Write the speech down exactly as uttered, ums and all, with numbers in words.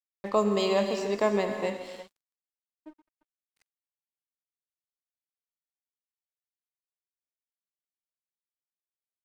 conmigo específicamente.